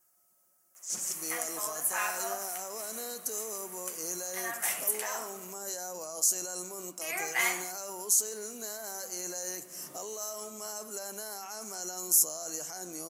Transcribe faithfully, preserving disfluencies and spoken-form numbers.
والخطايا ونتوب إليك اللهم يا واصل المنقطعين أوصلنا إليك اللهم هب لنا عملا صالحا